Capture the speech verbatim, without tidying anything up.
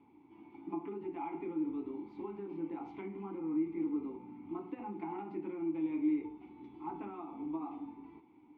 ಮಕ್ಕಳ ಜೊತೆ ಆಡ್ತಿರೋದಿರ್ಬೋದು, ಸೋಲ್ಜರ್ಸ್ ಜೊತೆ ಸ್ಟಂಟ್ ಮಾಡಿರೋ ರೀತಿ ಇರ್ಬೋದು, ಮತ್ತು ನಮ್ಮ ಕನ್ನಡ ಚಿತ್ರರಂಗದಲ್ಲಿ ಆಗಲಿ ಆ ಥರ ಒಬ್ಬ